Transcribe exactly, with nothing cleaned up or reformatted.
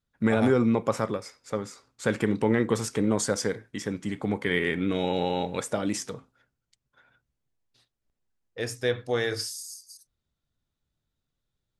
Me da miedo Ajá. el no pasarlas, ¿sabes? O sea, el que me pongan cosas que no sé hacer y sentir como que no estaba listo. Este, pues.